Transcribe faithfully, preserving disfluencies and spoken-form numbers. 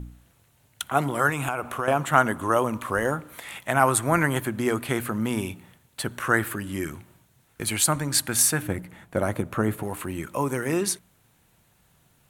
I'm learning how to pray. I'm trying to grow in prayer. And I was wondering if it'd be okay for me to pray for you. Is there something specific that I could pray for for you? Oh, there is?